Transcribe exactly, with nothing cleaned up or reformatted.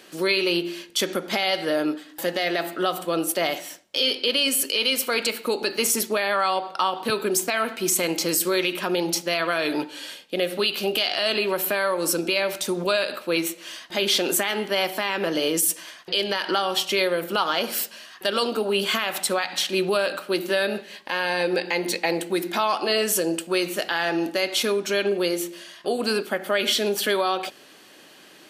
really to prepare them for their loved one's death. It, it is it is very difficult, but this is where our, our Pilgrims Therapy Centres really come into their own. You know, if we can get early referrals and be able to work with patients and their families in that last year of life, the longer we have to actually work with them um, and, and with partners and with um, their children, with all of the preparation through our